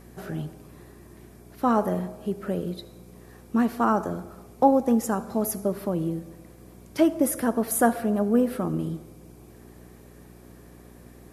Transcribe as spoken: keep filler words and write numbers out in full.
Father, he prayed, my Father, all things are possible for you. Take this cup of suffering away from me.